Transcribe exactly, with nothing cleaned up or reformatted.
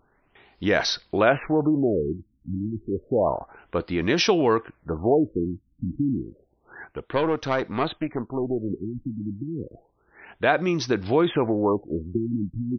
Yes, less will be made in the initial cell, but the initial work, the voicing, continues. The prototype must be completed and answered to the bill. That means that voiceover work is done in